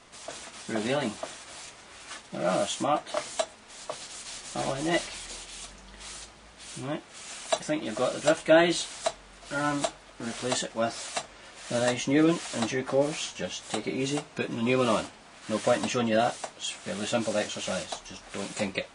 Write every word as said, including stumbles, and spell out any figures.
revealing. They're rather smart. Ally neck. Right, I think you've got the drift, guys, and replace it with a nice new one in due course. Just take it easy, putting the new one on. No point in showing you that, it's a fairly simple exercise, just don't kink it.